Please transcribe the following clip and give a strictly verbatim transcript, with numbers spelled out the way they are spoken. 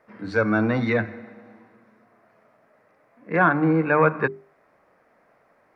زمنية، يعني لو ادت